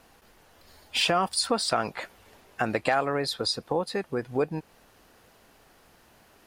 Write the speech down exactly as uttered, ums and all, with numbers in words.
Shafts were sunk, and the galleries were supported with wooden